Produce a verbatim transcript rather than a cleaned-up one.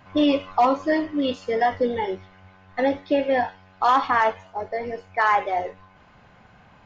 He also reached enlightenment and became an arhat under his guidance.